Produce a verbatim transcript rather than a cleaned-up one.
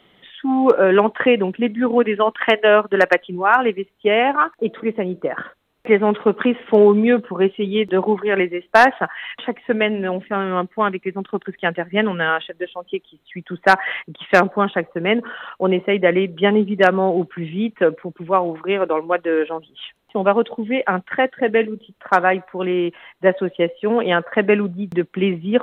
sous euh, l'entrée, donc les bureaux des entraîneurs de la patinoire, les vestiaires et tous les sanitaires. Les entreprises font au mieux pour essayer de rouvrir les espaces. Chaque semaine, on fait un, un point avec les entreprises qui interviennent. On a un chef de chantier qui suit tout ça et qui fait un point chaque semaine. On essaye d'aller bien évidemment au plus vite pour pouvoir ouvrir dans le mois de janvier. On va retrouver un très très bel outil de travail pour les associations et un très bel outil de plaisir